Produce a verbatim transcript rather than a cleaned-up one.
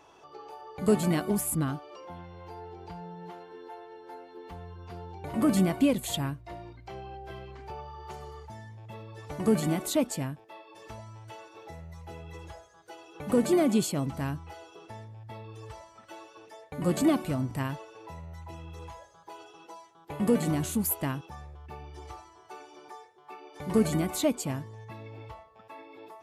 Godzina ósma. Godzina pierwsza. Godzina trzecia. Godzina dziesiąta. Godzina piąta. Godzina szósta. Godzina trzecia.